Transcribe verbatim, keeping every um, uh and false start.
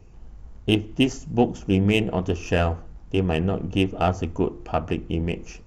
if these books remain on the shelf they might not give us a good public image